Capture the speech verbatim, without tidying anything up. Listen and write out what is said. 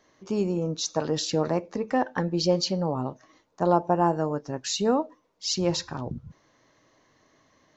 Retiri instal·lació elèctrica amb vigència anual de la parada o atracció, si escau.